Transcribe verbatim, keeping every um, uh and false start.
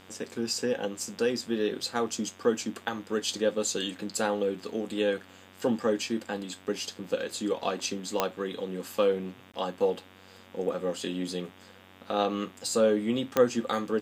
Nicholas here, and today's video is how to use ProTube and Bridge together so you can download the audio from ProTube and use Bridge to convert it to your iTunes library on your phone, iPod, or whatever else you're using. Um, so you need ProTube and Bridge